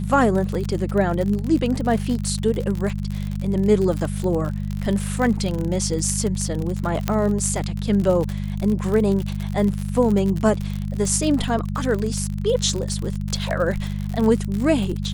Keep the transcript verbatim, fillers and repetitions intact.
violently to the ground and, leaping to my feet, stood erect in the middle of the floor, confronting Missus Simpson with my arms set akimbo and grinning and foaming, but at the same time utterly speechless with terror and with rage.